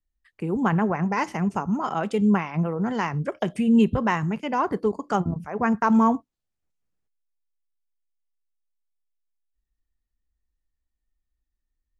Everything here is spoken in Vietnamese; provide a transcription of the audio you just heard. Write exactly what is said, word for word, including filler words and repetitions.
kiểu mà nó quảng bá sản phẩm ở trên mạng rồi nó làm rất là chuyên nghiệp đó bà, mấy cái đó thì tôi có cần phải quan tâm không?